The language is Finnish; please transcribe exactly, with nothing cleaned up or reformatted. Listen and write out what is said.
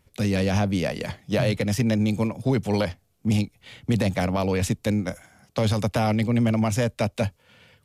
voittajia ja häviäjiä. Ja eikä ne sinne niin kuin huipulle mihin, mitenkään valu. Ja sitten toisaalta tämä on niin kuin nimenomaan se, että, että